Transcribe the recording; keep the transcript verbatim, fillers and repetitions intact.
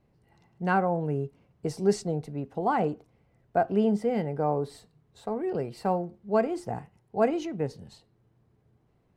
not only is listening to be polite, but leans in and goes, so really, so what is that? What is your business?